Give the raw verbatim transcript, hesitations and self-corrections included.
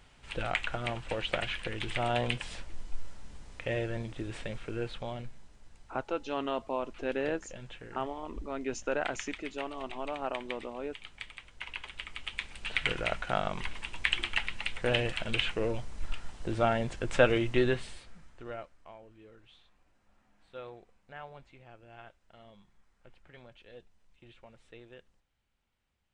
dot com forward slash Gray Designs. Okay, then you do the same for this one. حتی جانا پارترز همان گانگستر اصیل که جان آنها را حرامزاده های twitter dot com okay underscore designs etc. You do this throughout all of yours. So now once you have that, um, that's pretty much it. You just want to save it.